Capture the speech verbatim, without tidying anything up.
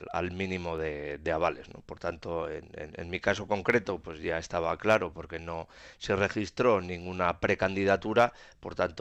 al mínimo de, de avales, ¿no? Por tanto, en, en, en mi caso concreto, pues ya estaba claro porque no se registró ninguna precandidatura, por tanto,